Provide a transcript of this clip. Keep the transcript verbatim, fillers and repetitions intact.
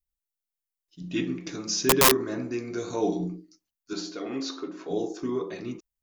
He didn't consider mending the hole; the stones could fall through any time.